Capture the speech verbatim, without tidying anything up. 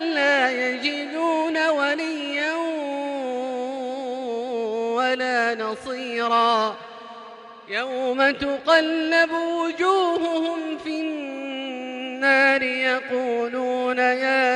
لا يجدون وليا ولا نصيرا يوم تقلب وجوههم في النار يقولون يا